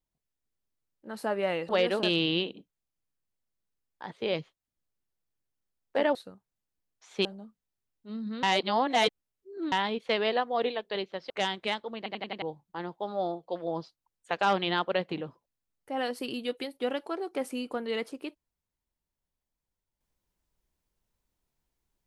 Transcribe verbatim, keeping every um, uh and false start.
No sabía eso. Bueno, sí, así es. Pero Eso. sí. Bueno, Ujú. Ay, no, nadie, ahí se ve el amor y la actualización. Quedan, quedan como inactivos, ah, no como, como sacados ni nada por el estilo. claro, sí, y yo pienso, yo recuerdo que así cuando yo era chiquita